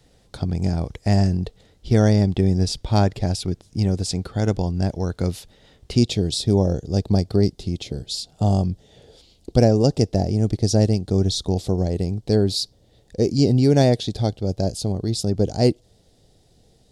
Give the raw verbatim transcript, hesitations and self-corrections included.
coming out. And here I am doing this podcast with, you know, this incredible network of teachers who are like my great teachers. Um, but I look at that, you know, because I didn't go to school for writing. There's, and you and I actually talked about that somewhat recently, but I,